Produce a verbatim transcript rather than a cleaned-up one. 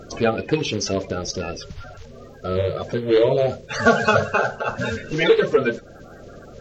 Pianta pinch himself downstairs. Uh, I think we all are. You mean looking for the